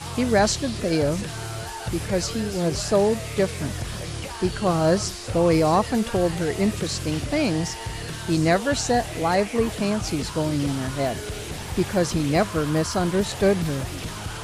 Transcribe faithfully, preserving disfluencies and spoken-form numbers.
He rescued Theo because he was so different. Because, though he often told her interesting things, he never set lively fancies going in her head. Because he never misunderstood her.